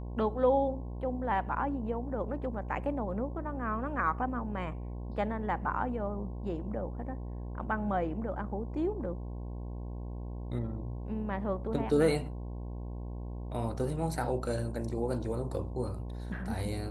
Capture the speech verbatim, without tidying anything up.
Được luôn, chung là bỏ gì vô cũng được. Nói chung là tại cái nồi nước của nó ngon, nó ngọt lắm ông mà, cho nên là bỏ vô gì cũng được hết đó. Ông băng mì cũng được, ăn hủ tiếu cũng được. Ừ. Mà thường tôi, tôi, tôi thấy Ờ, tôi thấy món sao ok hơn canh chua, canh chua nó cực quá à. Tại